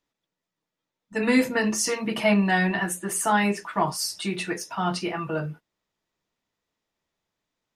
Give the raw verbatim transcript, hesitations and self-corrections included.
The movement soon became known as the Scythe Cross due to its party emblem.